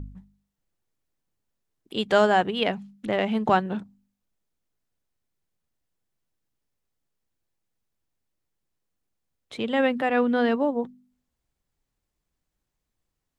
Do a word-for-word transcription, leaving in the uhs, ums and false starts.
Y todavía, de vez en cuando. Sí le ven cara a uno de bobo.